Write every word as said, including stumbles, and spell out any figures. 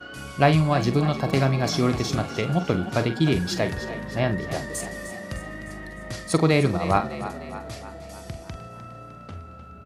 ライオンは自分のたてがみがしおれてしまってもっと立派できれいにしたいと悩んでいたんです。そこでエルマーは